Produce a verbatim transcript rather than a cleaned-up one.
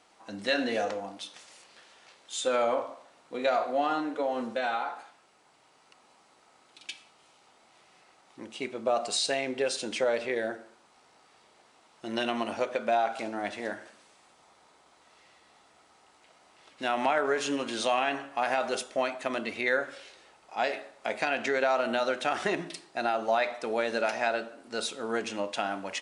and then the other ones. So we got one going back. And keep about the same distance right here. And then I'm going to hook it back in right here. Now my original design, I have this point coming to here. I, I kind of drew it out another time, and I like the way that I had it this original time, which